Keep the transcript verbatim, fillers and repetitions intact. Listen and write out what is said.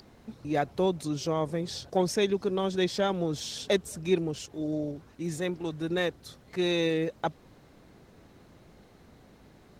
e a todos os jovens, o conselho que nós deixamos é de seguirmos o exemplo de Neto, que a